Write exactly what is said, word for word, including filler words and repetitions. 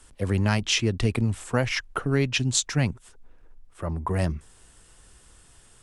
Every night she had taken fresh courage and strength from Grimm.